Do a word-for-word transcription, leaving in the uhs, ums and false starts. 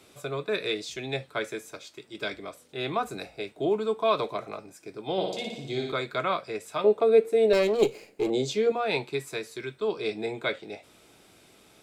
ますので、一緒にね、解説させていただきます。えー、まずね、ゴールドカードからなんですけども、新規入会からさんかげつ以内ににじゅうまんえん決済すると、年会費ね、